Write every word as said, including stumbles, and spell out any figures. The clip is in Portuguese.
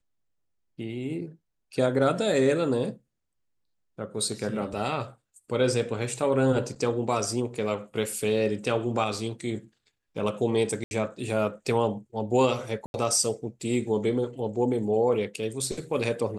e que agrada a ela, né? Já que você quer Sim. agradar. Por exemplo, restaurante, tem algum barzinho que ela prefere, tem algum barzinho que ela comenta que já, já tem uma, uma boa recordação contigo, uma, bem, uma boa memória, que aí você pode retornar